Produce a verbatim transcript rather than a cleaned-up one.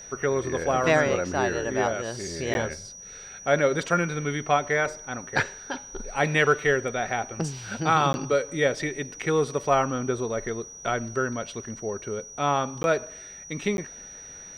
for Killers yeah. of the Flower Moon. Very excited about yes. this. Yes. yes. I know. This turned into the movie podcast. I don't care. I never care that that happens. Um, but yes, it, it, Killers of the Flower Moon does look like it. I'm very much looking forward to it. Um, but in King,